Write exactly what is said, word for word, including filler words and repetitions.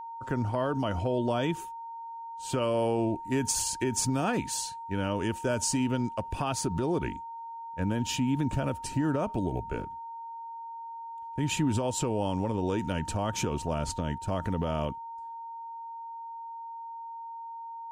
working hard my whole life. So it's it's nice, you know, if that's even a possibility. And then she even kind of teared up a little bit. I think she was also on one of the late night talk shows last night talking about